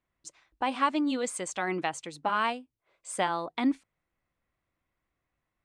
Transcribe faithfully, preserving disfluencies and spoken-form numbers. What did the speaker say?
by having you assist our investors buy, sell, and